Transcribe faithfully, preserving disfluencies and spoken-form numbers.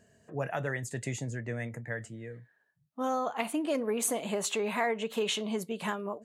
what other institutions are doing compared to you? Well, I think in recent history, higher education has become